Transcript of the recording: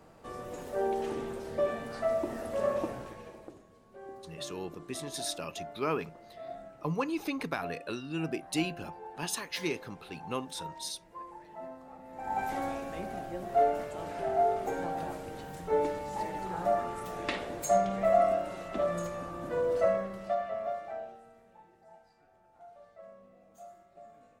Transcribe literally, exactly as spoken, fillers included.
So the business has started growing. And when you think about it a little bit deeper, that's actually a complete nonsense.